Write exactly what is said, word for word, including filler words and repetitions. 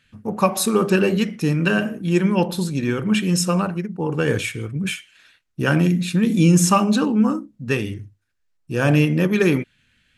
O kapsül otele gittiğinde yirmi otuz gidiyormuş. İnsanlar gidip orada yaşıyormuş. Yani şimdi insancıl mı? Değil. Yani ne bileyim,